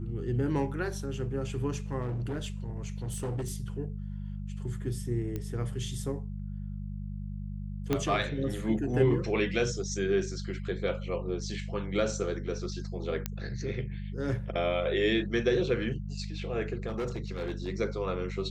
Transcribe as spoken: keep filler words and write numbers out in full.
Et même en glace, hein, j'aime bien. À chaque fois que je prends une glace, je prends, je prends sorbet citron. Je trouve que c'est c'est rafraîchissant. Toi, Ah, tu as pareil, tu as un fruit niveau que t'aimes goût, euh, bien? pour les glaces, c'est c'est ce que je préfère. Genre, euh, si je prends une glace, ça va être glace au citron direct. Euh, Euh, et, mais d'ailleurs, j'avais eu une discussion avec quelqu'un d'autre et qui m'avait dit exactement la même chose.